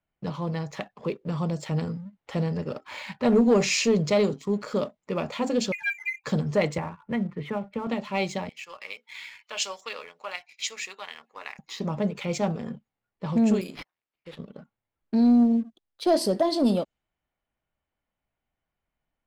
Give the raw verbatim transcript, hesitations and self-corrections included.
然后呢才会，然后呢才能才能那个。但如果是你家里有租客，对吧？他这个时候可能在家，那你只需要交代他一下，你说，哎，到时候会有人过来修水管的人过来，是麻烦你开一下门，然后注嗯意什么的。嗯，确实，但是你有